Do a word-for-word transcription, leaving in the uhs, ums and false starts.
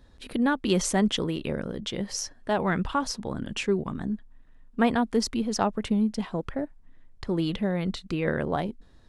She could not be essentially irreligious. That were impossible in a true woman. Might not this be his opportunity to help her? To lead her into dearer light?